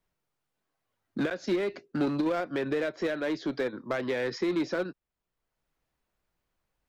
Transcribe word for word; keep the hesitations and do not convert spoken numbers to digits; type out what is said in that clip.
Naziek mundua menderatzea nahi zuten, baina ezin izan zuten.